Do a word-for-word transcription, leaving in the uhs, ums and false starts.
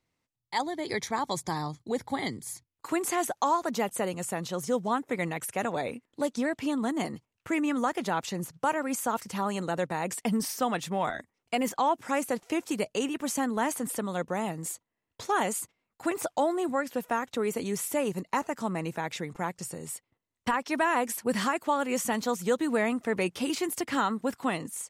Elevate your travel style with Quince. Quince has all the jet-setting essentials you'll want for your next getaway, like European linen, premium luggage options, buttery soft Italian leather bags, and so much more. And is all priced at fifty to eighty percent less than similar brands. Plus, Quince only works with factories that use safe and ethical manufacturing practices. Pack your bags with high-quality essentials you'll be wearing for vacations to come with Quince.